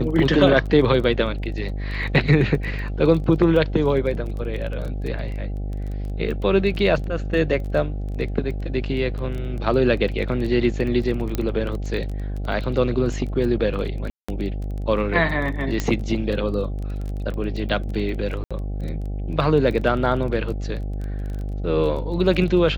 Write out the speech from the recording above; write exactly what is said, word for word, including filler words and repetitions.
পুতুল রাখতেই ভয় পাইতাম আর কি, যে তখন পুতুল রাখতেই ভয় পাইতাম ঘরে। আর হাই হাই এরপরে দেখি আস্তে আস্তে দেখতাম, দেখতে দেখতে দেখি এখন ভালোই লাগে আর কি। এখন যে রিসেন্টলি যে মুভিগুলো বের হচ্ছে, এখন তো অনেকগুলো সিকুয়েলই বের হয় মানে মুভির হররের, যে সিজিন বের হলো, তারপরে যে ডাব্বে বের হলো, ভালোই লাগে। দা নানও বের হচ্ছে, তো ওগুলা কিন্তু